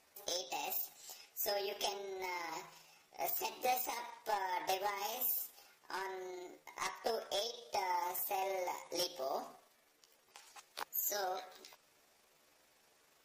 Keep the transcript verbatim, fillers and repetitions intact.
eight S. So you can uh, set this up uh, device on up to eight uh, cell LiPo. So